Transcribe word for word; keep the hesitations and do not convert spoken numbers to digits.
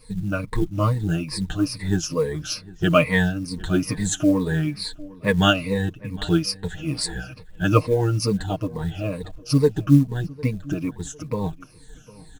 And I put my legs in place of his legs, and my hands in place of his forelegs, and my head in place of his head, and the horns on top of my head, so that the brute might think that it was the buck.